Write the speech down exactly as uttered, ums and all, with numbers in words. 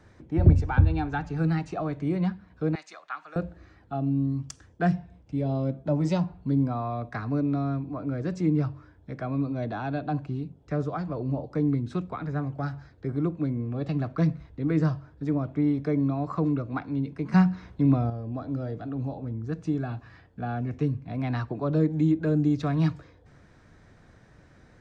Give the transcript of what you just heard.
Tí mình sẽ bán cho anh em giá chỉ hơn hai triệu tí rồi nhé, hơn hai triệu tám Plus. Um, đây thì uh, đầu video mình uh, cảm ơn uh, mọi người rất chi nhiều. Cảm ơn mọi người đã, đã đăng ký theo dõi và ủng hộ kênh mình suốt quãng thời gian vừa qua, từ cái lúc mình mới thành lập kênh đến bây giờ. Nói chung là tuy kênh nó không được mạnh như những kênh khác, nhưng mà mọi người vẫn ủng hộ mình rất chi là là nhiệt tình. Ngày nào cũng có đơn đi đơn đi cho anh em.